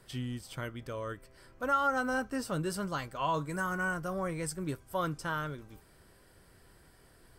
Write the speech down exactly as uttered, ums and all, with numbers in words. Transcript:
Jeez, trying to be dark. But no, no, not this one. This one's like, oh, no, no, no, don't worry, guys. It's gonna be a fun time. It'll be